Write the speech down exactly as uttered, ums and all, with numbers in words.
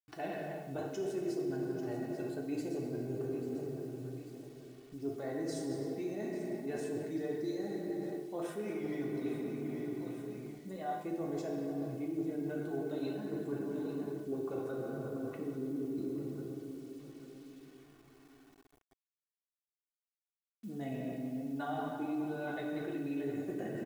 है, बच्चों से भी संबंधित है, सब सभी से संबंधित है। जो पहले सूखती है या सूखी रहती है और फिर गीली होती है। नहीं, आँखें तो हमेशा गीली के अंदर तो होता ही है ना, जो लोग करता है। नहीं, नाक भी टेक्निकली गीला रहता है।